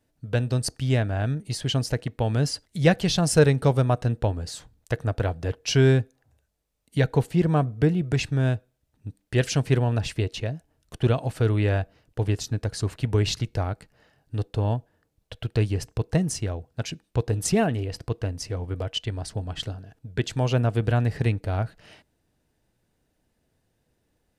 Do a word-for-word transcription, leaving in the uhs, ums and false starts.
będąc P M-em i słysząc taki pomysł, jakie szanse rynkowe ma ten pomysł tak naprawdę? Czy jako firma bylibyśmy pierwszą firmą na świecie, która oferuje powietrzne taksówki? Bo jeśli tak, no to, to tutaj jest potencjał, znaczy potencjalnie jest potencjał, wybaczcie, masło maślane. Być może na wybranych rynkach